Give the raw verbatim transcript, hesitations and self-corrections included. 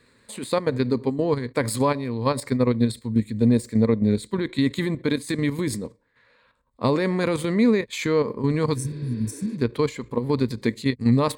саме для допомоги так званій Луганській Народній Республіці, Донецькій Народній Республіці, які він перед цим і визнав. Але ми розуміли, що у нього для того, щоб проводити такі наступи,